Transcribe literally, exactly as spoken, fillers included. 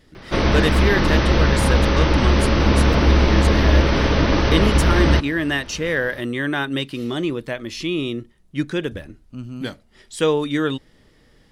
But if your tattoo artist sets booked months and months and years ahead, any time that you're in that chair and you're not making money with that machine, you could have been. Mm-hmm. Yeah. So you're